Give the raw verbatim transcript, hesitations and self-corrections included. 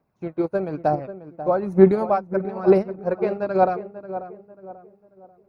Video से मिलता है। तो आज इस वीडियो में बात करने वाले हैं घर के अंदर अगर आप